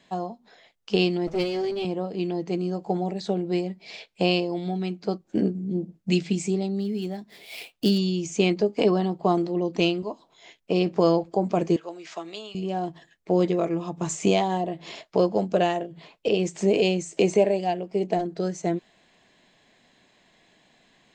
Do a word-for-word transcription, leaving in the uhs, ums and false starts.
que no he tenido dinero y no he tenido cómo resolver eh, un momento mm, difícil en mi vida y siento que, bueno, cuando lo tengo, eh, puedo compartir con mi familia, puedo llevarlos a pasear, puedo comprar ese, es- ese regalo que tanto desean